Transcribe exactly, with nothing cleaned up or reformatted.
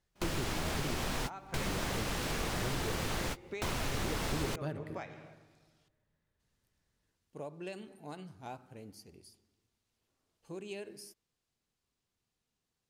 Problem on half range series. Fourier